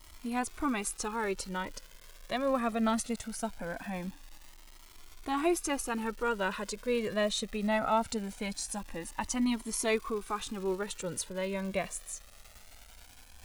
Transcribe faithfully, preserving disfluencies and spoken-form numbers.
He has promised to hurry tonight. Then we will have a nice little supper at home. Their hostess and her brother had agreed that there should be no after-the-theatre suppers at any of the so-called fashionable restaurants for their young guests.